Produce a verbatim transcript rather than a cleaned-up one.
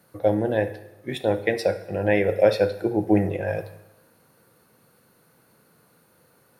Aga mõned üsna kentsakana näivad asjad kõhu punni ajad.